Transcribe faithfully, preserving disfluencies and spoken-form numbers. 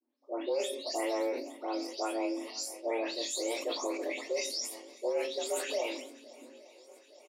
und durch einen transparent, das Bild der Komplexität, ohne zu verstehen.